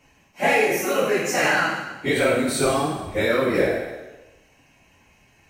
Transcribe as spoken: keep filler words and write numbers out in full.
Hey, it's Little Big Town. You got a new song? Hell yeah.